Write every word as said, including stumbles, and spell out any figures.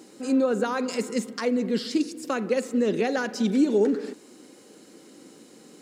Ich kann Ihnen nur sagen, es ist eine geschichtsvergessene Relativierung.